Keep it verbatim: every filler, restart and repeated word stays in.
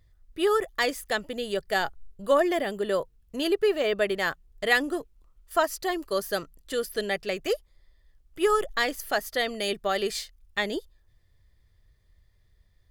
pure ice company యొక్క గోళ్ల రంగులో నిలిపివేయబడిన రంగు ఫస్ట్ టైం కోసం చూస్తున్నట్లయితే pure ice first time nail polish అని